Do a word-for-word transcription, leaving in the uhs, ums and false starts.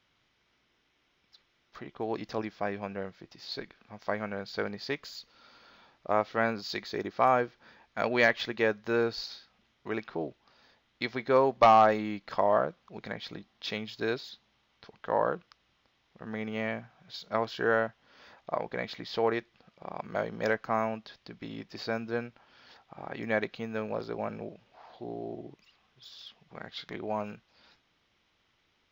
Pretty cool. Italy five hundred fifty-six, five hundred seventy-six. Uh, France six eighty-five, and we actually get this really cool. If we go by card, we can actually change this to a card. Romania, Austria. Uh, we can actually sort it. Uh, maybe meta count to be descendant. Uh, United Kingdom was the one who, who, who actually won